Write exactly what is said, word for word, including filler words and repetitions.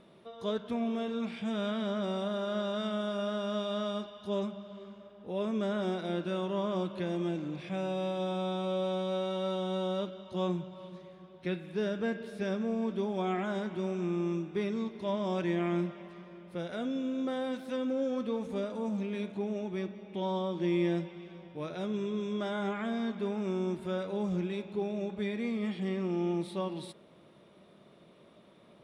ما الحاقة وما أدراك ما الحاقة كذبت ثمود وعاد بالقارعة فأما ثمود فأهلكوا بالطاغية وأما عاد فأهلكوا بريح صرصر